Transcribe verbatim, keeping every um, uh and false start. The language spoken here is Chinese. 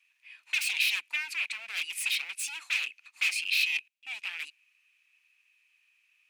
或许是工作中的一次什么机会，或许是遇到了